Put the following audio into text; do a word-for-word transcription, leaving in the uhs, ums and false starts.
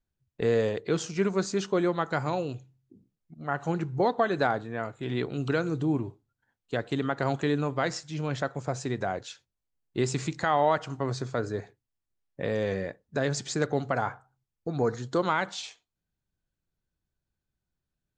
É, eu sugiro você escolher um macarrão, um macarrão de boa qualidade, né? Aquele, um grano duro, que é aquele macarrão que ele não vai se desmanchar com facilidade. Esse fica ótimo para você fazer. É, daí você precisa comprar o molho de tomate.